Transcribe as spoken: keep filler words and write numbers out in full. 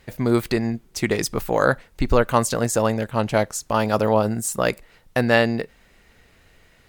I've moved in two days before. People are constantly selling their contracts, buying other ones, like, and then